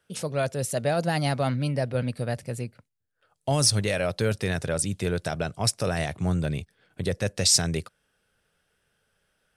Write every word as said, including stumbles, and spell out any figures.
Így foglalta össze beadványában, mindebből mi következik. Az, hogy erre a történetre az ítélőtáblán azt találják mondani, hogy a tettes szándék